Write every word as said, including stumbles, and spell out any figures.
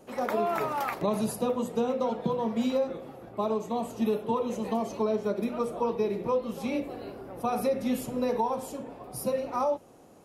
Nós estamos dando autonomia para os nossos diretores, os nossos colégios agrícolas poderem produzir, fazer disso um negócio sem auto